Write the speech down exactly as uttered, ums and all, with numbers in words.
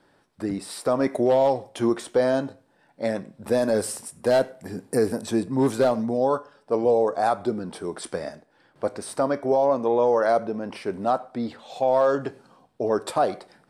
the stomach wall to expand, and then as that as it moves down more, the lower abdomen to expand. But the stomach wall and the lower abdomen should not be hard or tight.